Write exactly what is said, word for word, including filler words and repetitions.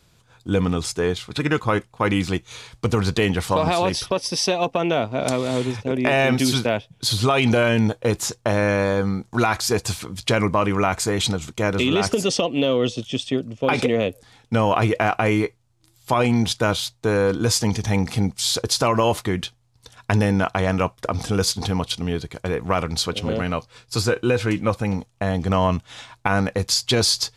liminal state, which I can do quite quite easily, but there was a danger falling so how, asleep. What's, what's the setup on that? How, how, does, how do you um, induce so, that? So it's lying down, it's um, relax, it's general body relaxation. Get Are you relaxed. listening to something now, or is it just your voice I, in your head? No, I I find that the listening to things can, it started off good, and then I end up, I'm listening too much to the music rather than switching uh-huh. my brain off. So it's literally nothing uh, going on, and it's just